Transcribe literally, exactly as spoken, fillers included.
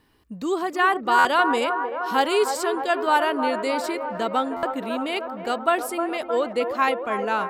दू हजार बारह मे हरीश शंकर द्वारा निर्देशित दबंगक रीमेक गब्बर सिंह मे ओ देखाइ पड़लाह।